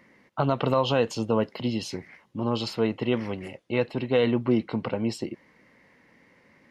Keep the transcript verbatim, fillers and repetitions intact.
Она продолжает создавать кризисы, множа свои требования и отвергая любые компромиссы.